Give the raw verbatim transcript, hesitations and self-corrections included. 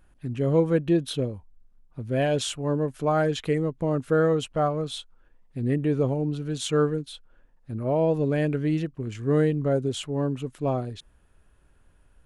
And Jehovah did so. A vast swarm of flies came upon Pharaoh's palace and into the homes of his servants, and all the land of Egypt was ruined by the swarms of flies.